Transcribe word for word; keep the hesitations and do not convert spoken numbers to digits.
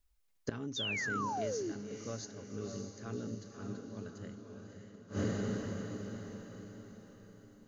Downsizing is at the cost of losing talent and quality.